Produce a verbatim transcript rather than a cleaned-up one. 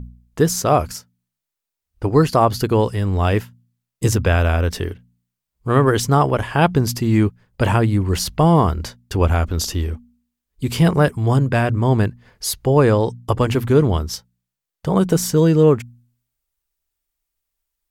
This sucks. The worst obstacle in life is a bad attitude. Remember, it's not what happens to you, but how you respond to what happens to you. You can't let one bad moment spoil a bunch of good ones. Don't let the silly little